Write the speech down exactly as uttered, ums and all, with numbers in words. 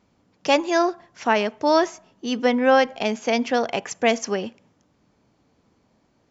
Cairnhill Fire Post Eben Road and Central Expressway